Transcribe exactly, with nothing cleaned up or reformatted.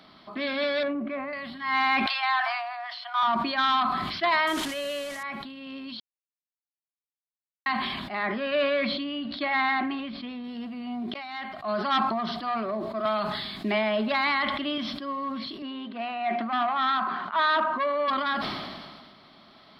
Bűnkösnek jeles napja, szent lélek is, erősítse mi szívünket az apostolokra, melyet Krisztus ígért vala, akkor a